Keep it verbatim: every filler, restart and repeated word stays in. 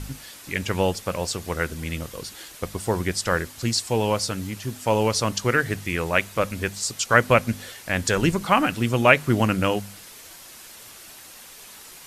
the intervals, but also what are the meaning of those. But before we get started, please follow us on YouTube, follow us on Twitter, hit the like button, hit the subscribe button, and uh, leave a comment, leave a like. We want to know